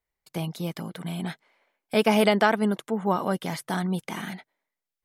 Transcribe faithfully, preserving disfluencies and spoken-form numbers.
teen kietoutuneena, eikä heidän tarvinnut puhua oikeastaan mitään.